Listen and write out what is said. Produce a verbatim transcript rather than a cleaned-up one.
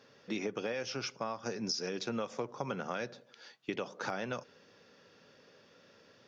die hebräische Sprache in seltener Vollkommenheit, jedoch keine